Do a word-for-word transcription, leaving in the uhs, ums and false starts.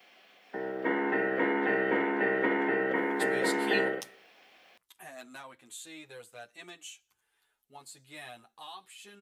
Space key. And now we can see there's that image. Once again, option